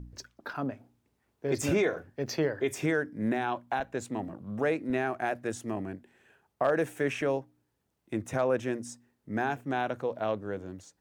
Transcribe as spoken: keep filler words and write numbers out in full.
It's coming. There's it's no, here. It's here. It's here now at this moment. Right now at this moment. Artificial intelligence, mathematical algorithms